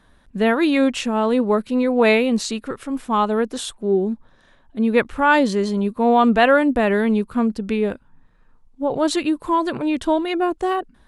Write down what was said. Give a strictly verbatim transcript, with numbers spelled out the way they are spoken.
There are you, Charlie, working your way in secret from Father at the school, and you get prizes, and you go on better and better, and you come to be a... What was it you called it when you told me about that?